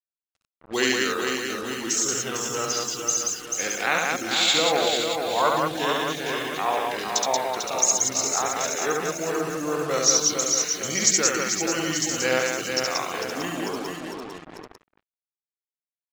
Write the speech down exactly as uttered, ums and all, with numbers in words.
waiter, and we would send him messages. And after the show, Marvin Gaye came out and talked to us. And he said, I got every one of your messages. And he started pulling these nasty down. And we were